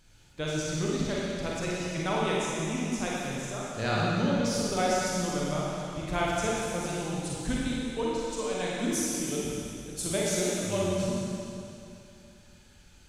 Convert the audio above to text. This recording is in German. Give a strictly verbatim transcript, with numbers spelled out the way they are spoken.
Dass es die Möglichkeit gibt, tatsächlich genau jetzt in diesem Zeitfenster, ja. nur bis zum dreißigsten November, die Kfz-Versicherung zu kündigen und zu einer günstigeren zu wechseln. Und